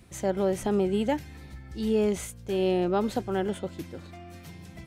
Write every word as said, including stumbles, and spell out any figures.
hacerlo de esa medida y este vamos a poner los ojitos.